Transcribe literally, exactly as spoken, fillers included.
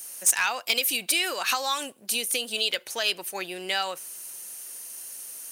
this out? And if you do, how long do you think you need to play before you know if